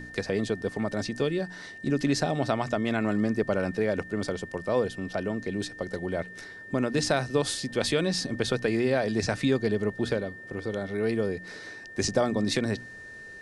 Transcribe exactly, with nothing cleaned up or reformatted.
que se habían hecho de forma transitoria, y lo utilizábamos además también anualmente para la entrega de los premios a los exportadores, un salón que luce espectacular. Bueno, de esas dos situaciones empezó esta idea, el desafío que le propuse a la profesora Ribeiro de, de si estaba en condiciones de